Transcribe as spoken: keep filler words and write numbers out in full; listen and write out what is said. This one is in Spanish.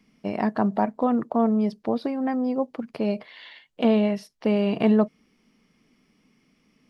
eh, acampar con, con mi esposo y un amigo porque este, en lo